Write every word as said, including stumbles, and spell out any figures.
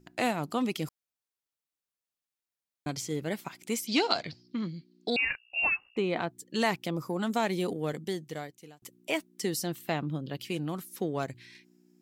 ögon vilken arbetsgivare faktiskt gör. Mm. Och det är att Läkarmissionen varje år bidrar till att ettusen femhundra kvinnor får